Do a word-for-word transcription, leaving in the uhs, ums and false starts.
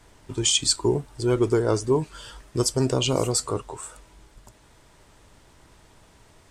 do ścisku, złego dojazdu, do cmentarza oraz korków.